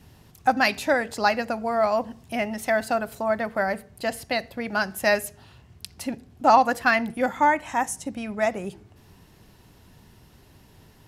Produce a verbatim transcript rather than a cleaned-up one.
of my church, Light of the World, in Sarasota, Florida, where I've just spent three months, says to all the time, your heart has to be ready.